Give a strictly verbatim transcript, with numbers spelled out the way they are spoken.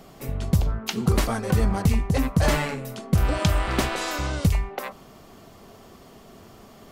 You can find it in my D N A.